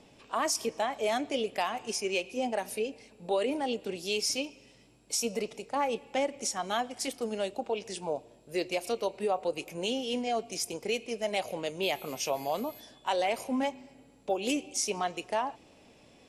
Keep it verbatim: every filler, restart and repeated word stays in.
Άσχετα εάν τελικά η Συριακή Εγγραφή μπορεί να λειτουργήσει συντριπτικά υπέρ της ανάδειξης του μινωικού πολιτισμού. Διότι αυτό το οποίο αποδεικνύει είναι ότι στην Κρήτη δεν έχουμε μία Κνωσό μόνο, αλλά έχουμε πολύ σημαντικά